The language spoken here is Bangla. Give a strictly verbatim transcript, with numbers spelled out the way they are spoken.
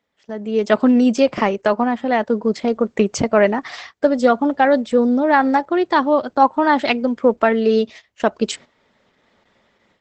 মসলা দিয়ে যখন নিজে খাই তখন আসলে এত গুছাই করতে ইচ্ছা করে না। তবে যখন কারোর জন্য রান্না করি তাহ তখন আস একদম প্রপারলি সবকিছু